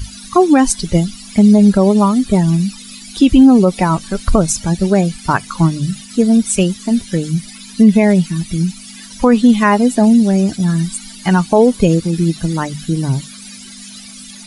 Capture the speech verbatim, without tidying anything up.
"I'll rest a bit and then go along down, keeping a lookout for Puss by the way," thought Corny, feeling safe and free and very happy, for he had his own way at last, and a whole day to lead the life he loved.